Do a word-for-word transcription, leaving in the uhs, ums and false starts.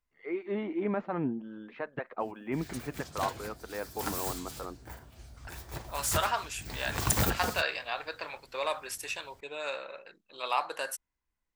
ايه ايه ايه مثلا اللي شدك او اللي يمكن يشدك في العربيات اللي هي الفورمولا واحد مثلا؟ هو الصراحة مش يعني، أنا حتى يعني عارف أنت لما كنت بلعب بلاي ستيشن وكده، الألعاب بتاعت